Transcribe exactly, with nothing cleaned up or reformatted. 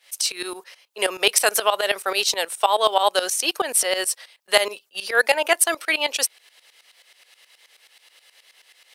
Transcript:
to, you know, make sense of all that information and follow all those sequences, then you're going to get some pretty interesting